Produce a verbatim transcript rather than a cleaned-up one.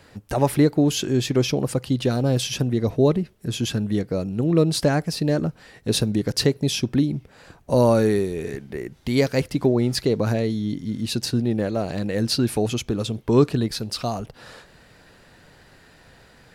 Der var flere gode situationer for Kijana. Jeg synes, han virker hurtig. Jeg synes, han virker nogenlunde stærk af sin alder. Jeg synes, han virker teknisk sublim. Og øh, det er rigtig gode egenskaber her i, i, i så tidlig en alder, at han altid i forsvarsspiller, som både kan ligge centralt.